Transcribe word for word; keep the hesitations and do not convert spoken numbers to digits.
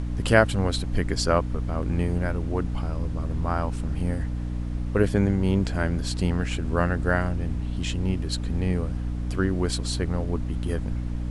The captain was to pick us up about noon at a woodpile about a mile from here, but if in the meantime the steamer should run aground and he should need his canoe, a three-whistle signal would be given.